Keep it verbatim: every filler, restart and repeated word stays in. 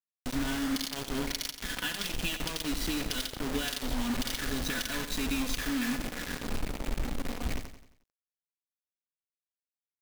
nine puzzle. I know you can't probably see if the, the web is on because it's our L C D screen.